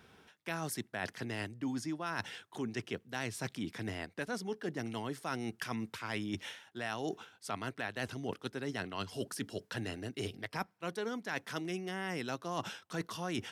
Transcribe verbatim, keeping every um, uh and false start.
เก้าสิบแปดคะแนนดูซิว่าคุณจะเก็บได้สักกี่คะแนนแต่ถ้าสมมติเกิดอย่างน้อยฟังคำไทยแล้วสามารถแปลได้ทั้งหมดก็จะได้อย่างน้อยหกสิบหกคะแนนนั่นเองนะครับเราจะเริ่มจากคำง่ายๆแล้วก็ค่อย